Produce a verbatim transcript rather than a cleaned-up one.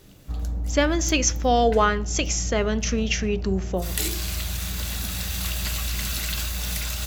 seven six four one six seven three three two four.